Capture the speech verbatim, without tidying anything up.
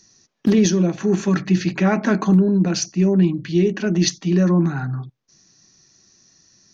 L'isola fu fortificata con un bastione in pietra di stile romano.